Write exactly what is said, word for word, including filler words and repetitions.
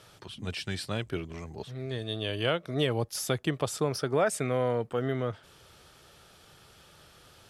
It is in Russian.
Ночные снайперы должен был. Не-не-не, я... Не, вот с таким посылом согласен, но помимо...